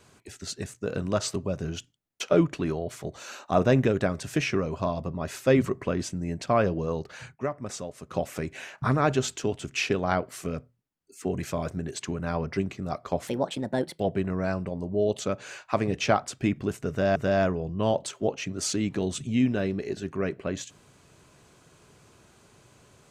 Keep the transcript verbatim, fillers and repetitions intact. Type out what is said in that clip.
if this, if the, unless the weather's totally awful, I'll then go down to Fisher Harbour, my favourite place in the entire world, grab myself a coffee, and I just sort of chill out for forty-five minutes to an hour, drinking that coffee, watching the boats bobbing around on the water, having a chat to people if they're there, there or not, watching the seagulls, you name it, it's a great place to